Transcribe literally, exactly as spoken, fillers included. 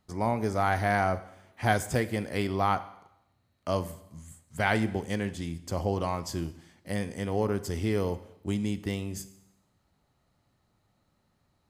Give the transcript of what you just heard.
as long as I have, has taken a lot of valuable energy to hold on to. And in order to heal, we need things